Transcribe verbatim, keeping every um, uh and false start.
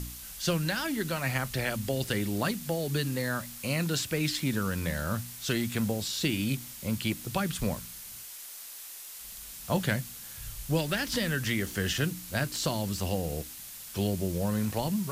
So now you're going to have to have both a light bulb in there and a space heater in there so you can both see and keep the pipes warm. Okay, well, that's energy efficient. That solves the whole global warming problem.